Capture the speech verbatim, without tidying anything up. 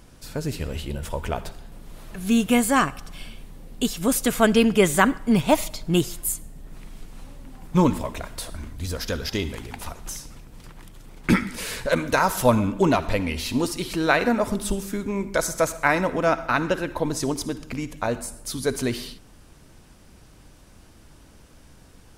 Das versichere ich Ihnen, Frau Klatt. Wie gesagt, ich wusste von dem gesamten Heft nichts. Nun, Frau Klatt, an dieser Stelle stehen wir jedenfalls. Davon unabhängig muss ich leider noch hinzufügen, dass es das eine oder andere Kommissionsmitglied als zusätzlich